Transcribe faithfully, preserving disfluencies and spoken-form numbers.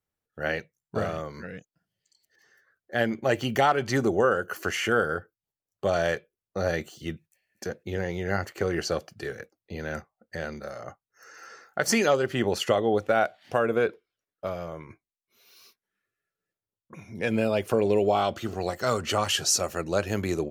right? Right, um, right. And like you got to do the work for sure, but like you, you know, you don't have to kill yourself to do it, you know. And uh, I've seen other people struggle with that part of it. Um, and then like for a little while, people were like, "Oh, Josh has suffered. Let him be the